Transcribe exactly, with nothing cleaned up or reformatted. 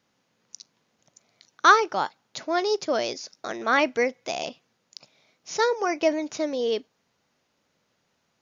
I got twenty toys on my birthday. Some were given to me